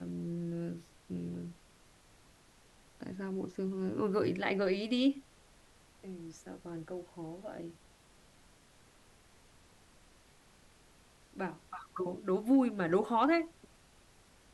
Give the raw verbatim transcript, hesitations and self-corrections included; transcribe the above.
Tại sao bộ xương gợi lại gợi ý đi. Ừ, sao toàn câu khó vậy? Bảo đố, đố vui mà đố khó thế.